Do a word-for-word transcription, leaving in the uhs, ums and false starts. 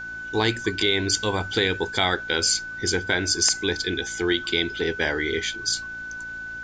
Like the game's other playable characters, his offense is split into three gameplay variations.